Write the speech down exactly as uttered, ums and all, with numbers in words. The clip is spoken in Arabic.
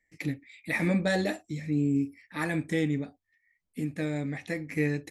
الكلام. الحمام بقى لا، يعني عالم تاني بقى. انت محتاج